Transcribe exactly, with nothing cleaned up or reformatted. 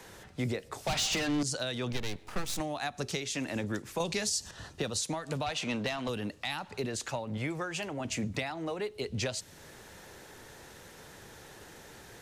You get questions, uh, you'll get a personal application and a group focus. If you have a smart device, you can download an app. It is called YouVersion, and once you download it, it just